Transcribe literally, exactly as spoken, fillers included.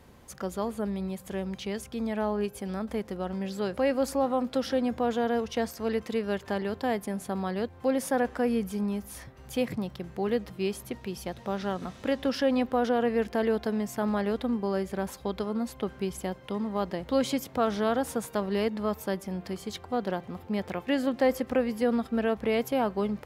сказал замминистра МЧС генерал-лейтенант Этибар Мирзоев. По его словам, в тушении пожара участвовали три вертолета, один самолет, более сорока единиц техники, более двухсот пятидесяти пожарных. При тушении пожара вертолетами и самолетом было израсходовано сто пятьдесят тонн воды. Площадь пожара составляет двадцать одну тысячу квадратных метров. В результате проведенных мероприятий огонь